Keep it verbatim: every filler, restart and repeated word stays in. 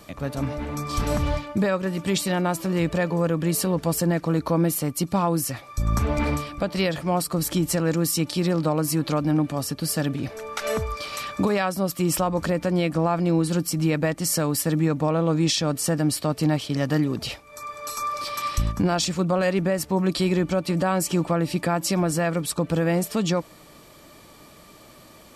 Beograd i Priština nastavljaju pregovore u Briselu posle nekoliko meseci pauze. Patrijarh Moskovski i cele Rusije Kiril dolazi u trodnevnu posetu Srbiji. Gojaznost i slabo kretanje je glavni uzroci dijabetesa. U Srbiji obolelo više od sedamsto hiljada ljudi. Naši fudbaleri bez publike igraju protiv Danske u kvalifikacijama za evropsko prvenstvo.